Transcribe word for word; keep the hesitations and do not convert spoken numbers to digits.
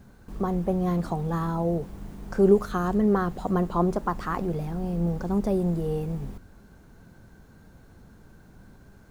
มันเป็นงานของเราคือลูกค้ามันมามันพร้อมจะปะทะอยู่แล้วไงมึงก็ต้องใจเย็นๆ